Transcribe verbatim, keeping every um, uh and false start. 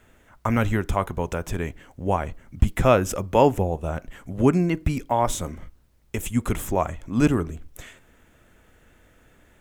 I'm not here to talk about that today. Why? Because above all that, wouldn't it be awesome if you could fly? Literally.